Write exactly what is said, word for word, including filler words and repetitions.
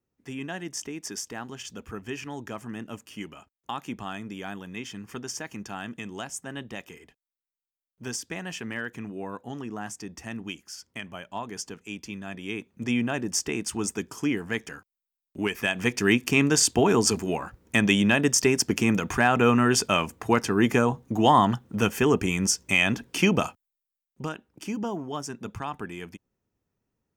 The United States established the Provisional Government of Cuba, occupying the island nation for the second time in less than a decade. The Spanish-American War only lasted ten weeks, and by August of eighteen ninety-eight, the United States was the clear victor. With that victory came the spoils of war, and the United States became the proud owners of Puerto Rico, Guam, the Philippines, and Cuba. But Cuba wasn't the property of the